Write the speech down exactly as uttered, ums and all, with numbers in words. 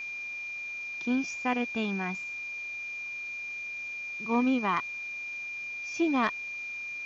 禁止されています。ゴミは死が